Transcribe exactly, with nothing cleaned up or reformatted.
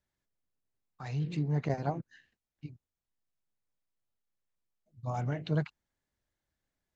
वही चीज मैं कह रहा हूँ कि गवर्नमेंट तो रखे,